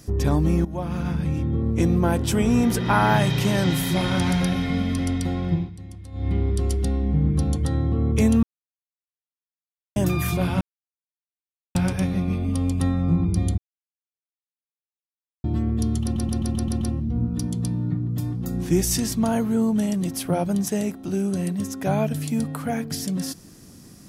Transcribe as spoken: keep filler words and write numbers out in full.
Tell me why in my dreams I can fly. In and fly. This is my room and it's robin's egg blue and it's got a few cracks in the